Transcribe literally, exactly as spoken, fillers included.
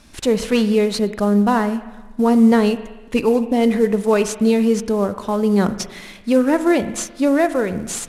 After three years had gone by, one night the old man heard a voice near his door calling out, "Your Reverence! Your Reverence!"